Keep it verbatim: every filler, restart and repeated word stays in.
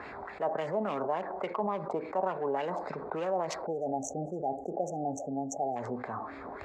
La presa Nordahl té com a objecte regular l'estructura de les programacions didàctiques en l'ensenyança bàsica.